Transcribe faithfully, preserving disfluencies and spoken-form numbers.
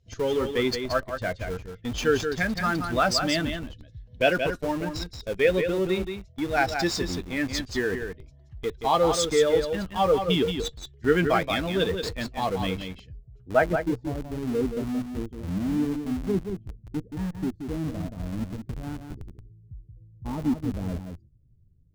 controller-based architecture ensures ten times less management, better performance, availability, elasticity, and security. It auto-scales and auto-heals, driven by analytics and automation. Legacy hardware load balancers are manual and visual, with active standby irons and capacity. Hobby provides